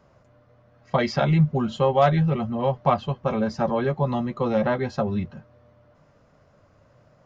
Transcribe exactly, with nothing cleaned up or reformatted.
Faisal impulsó varios de los nuevos pasos para el desarrollo económico de Arabia Saudita.